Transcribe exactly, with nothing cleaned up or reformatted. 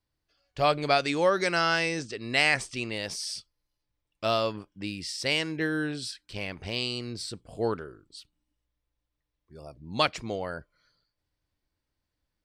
talking about the organized nastiness of the Sanders campaign supporters. We'll have much more